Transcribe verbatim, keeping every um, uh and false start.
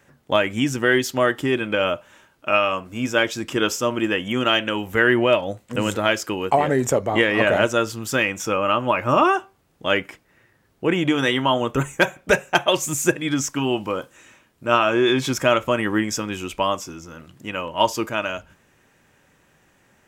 Like, he's a very smart kid, and uh, um, he's actually the kid of somebody that you and I know very well that went to high school with. Oh, you. I know you talk about. Yeah, yeah, okay. that's, that's what I'm saying. So, and I'm like, huh? Like, what are you doing that your mom would throw you out the house and send you to school? But, nah, it's just kind of funny reading some of these responses, and, you know, also kind of